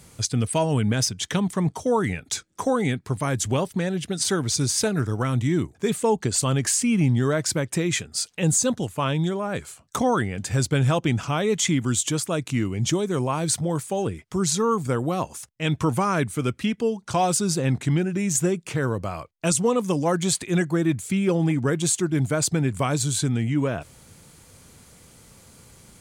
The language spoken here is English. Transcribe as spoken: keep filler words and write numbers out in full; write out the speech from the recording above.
And the following message come from Corient. Corient provides wealth management services centered around you. They focus on exceeding your expectations and simplifying your life. Corient has been helping high achievers just like you enjoy their lives more fully, preserve their wealth, and provide for the people, causes, and communities they care about. As one of the largest integrated fee-only registered investment advisors in the U S